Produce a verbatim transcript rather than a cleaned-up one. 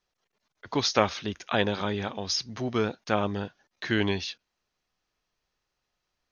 Gustav legt eine Reihe aus Bube, Dame, König.